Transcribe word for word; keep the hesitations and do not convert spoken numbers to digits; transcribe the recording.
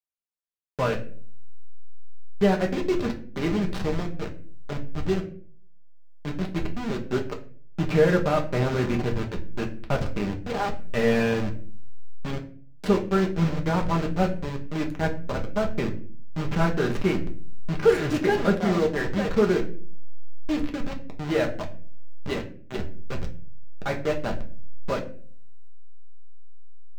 But yeah, I think they just giving so much. He didn't. He just became a good. He cared about family because of the, the touching. Yeah. And so first, when he got on the touching, he was captured by the touching. He tried to escape. He couldn't escape. Let's be real here. He couldn't. Yeah. Yeah. Yeah. I get that. But